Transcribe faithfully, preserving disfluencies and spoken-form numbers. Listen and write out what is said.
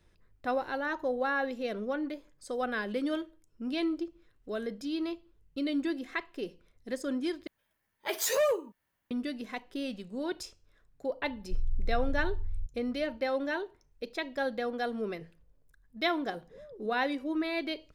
tawa ala ko waawi heen wonde so wonaa leñol ngendi walla diine ina jogi hakke resondirde ina jogi hakkeji gooti ko addi dewgal e nder dewgal e caggal dewgal mumen dewgal waawi humeede